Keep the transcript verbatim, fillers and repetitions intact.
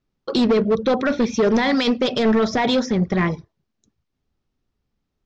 y debutó profesionalmente en Rosario Central.